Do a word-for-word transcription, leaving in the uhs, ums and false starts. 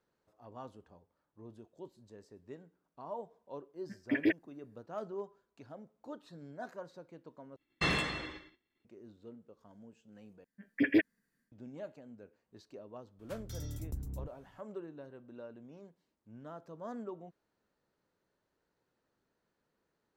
आवाज़ उठाओ, रोज़े क़ुद्स जैसे दिन आओ और इस ज़ालिम को ये बता दो कि हम कुछ न कर सके तो कम कि इस जुल्म पे खामोश नहीं बैठे, दुनिया के अंदर इसकी आवाज़ बुलंद करेंगे और अल्हम्दुलिल्लाह रब्बिल आलमीन नातवान लोगों